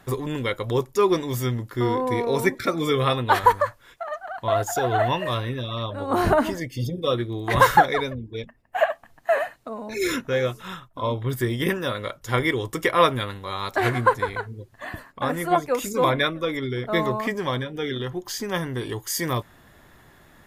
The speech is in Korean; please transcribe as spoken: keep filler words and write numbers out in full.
그래서 웃는 거야. 약간 멋쩍은 웃음, 그 어. 되게 어색한 웃음을 하는 거야. 와 진짜 너무한 거 아니냐. 뭐 퀴즈 귀신도 아니고 막 이랬는데 어. 내가 어, 벌써 얘기했냐는 거야. 자기를 어떻게 알았냐는 거야. 자기인지. 아니 그 퀴즈 없어. 많이 한다길래 그러니까 어. 퀴즈 많이 한다길래 혹시나 했는데 역시나